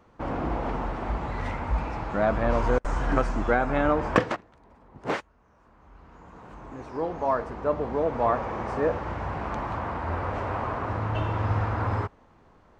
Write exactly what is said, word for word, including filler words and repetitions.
Some grab handles there, custom grab handles. And this roll bar, it's a double roll bar. You see it?